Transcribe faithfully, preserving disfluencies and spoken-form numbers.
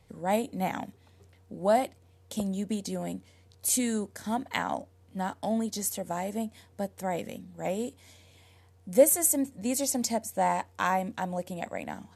right now, what can you be doing to come out not only just surviving, but thriving, right? This is some, these are some tips that I'm, I'm looking at right now.